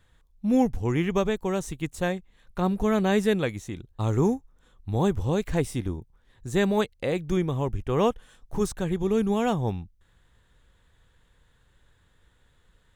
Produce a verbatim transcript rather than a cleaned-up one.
মোৰ ভৰিৰ বাবে কৰা চিকিৎসাই কাম কৰা নাই যেন লাগিছিল আৰু মই ভয় খাইছিলোঁ যে মই এক দুই মাহৰ ভিতৰত খোজ কাঢ়িবলৈ নোৱাৰা হ'ম।